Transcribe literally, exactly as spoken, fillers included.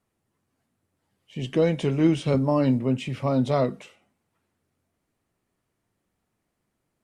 She's going to lose her mind when she finds out.